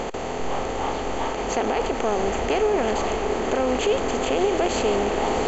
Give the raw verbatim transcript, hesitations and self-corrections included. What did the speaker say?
Собаки плавают в первый раз. Проучить в течение бассейна.